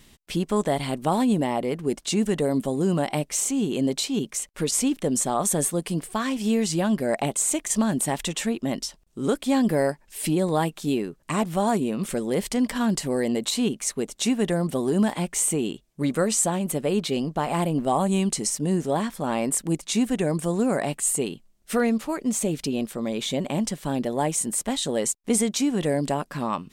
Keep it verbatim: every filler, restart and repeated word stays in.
People that had volume added with Juvederm Voluma X C in the cheeks perceived themselves as looking five years younger at six months after treatment. Look younger, feel like you. Add volume for lift and contour in the cheeks with Juvederm Voluma X C. Reverse signs of aging by adding volume to smooth laugh lines with Juvederm Volure X C. For important safety information and to find a licensed specialist, visit Juvederm dot com.